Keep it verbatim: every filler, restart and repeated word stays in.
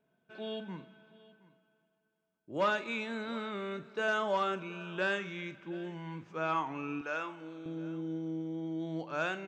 وإن توليتم فاعلموا أن